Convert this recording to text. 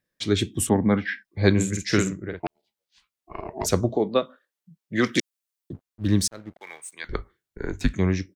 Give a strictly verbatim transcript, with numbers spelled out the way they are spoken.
karşılaşıp bu sorunları henüz bir çözüm üret. Mesela bu konuda yurt dışı bilimsel bir konu olsun ya da e, teknolojik